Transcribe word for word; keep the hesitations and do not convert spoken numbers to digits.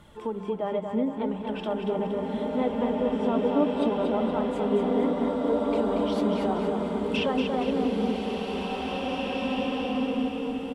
Polis idaresinin emektaşları gelip nədbətdə hesabından sonra hadisə yerinə kömək etsin. Şahidlərin